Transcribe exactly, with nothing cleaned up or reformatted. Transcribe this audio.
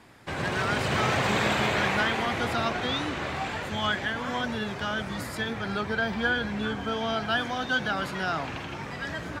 And the rest of the night walkers out thing for everyone is gotta be safe. And look at that here, the new Night Walker, that was now.